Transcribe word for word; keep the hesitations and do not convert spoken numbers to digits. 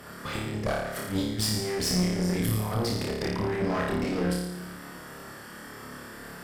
playing that for years and years and years. They even want to get the gray market dealers